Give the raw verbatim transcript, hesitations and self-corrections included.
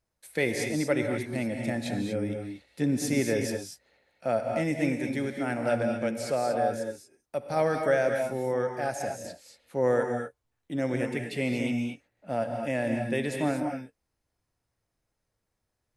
face, anybody who's paying attention really didn't see it as uh, anything to do with nine eleven, but saw it as a power grab for assets. For, you know, we had Dick Cheney, uh, and they just wanted